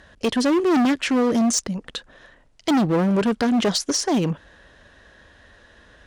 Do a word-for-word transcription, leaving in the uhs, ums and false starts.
It was only a natural instinct. Any woman would have done just the same.